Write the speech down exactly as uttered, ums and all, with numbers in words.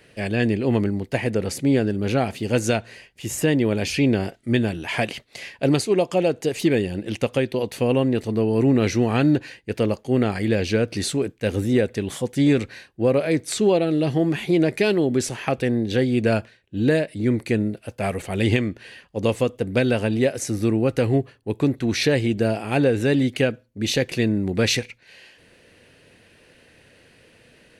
إعلان الأمم المتحدة رسميا المجاعة في غزة في الثاني والعشرين من الحالي. المسؤولة قالت في بيان: التقيت أطفالا يتضورون جوعا يتلقون علاجات لسوء التغذية الخطير، ورأيت صورا لهم حين كانوا بصحة جيدة لا يمكن التعرف عليهم. أضافت: بلغ اليأس ذروته وكنت شاهدة على ذلك بشكل مباشر.